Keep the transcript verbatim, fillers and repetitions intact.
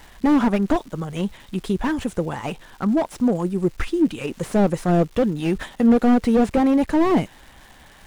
Now, having got the money, you keep out of the way, and what's more, you repudiate the service I have done you in regard to Yevgeny Nikolaevich.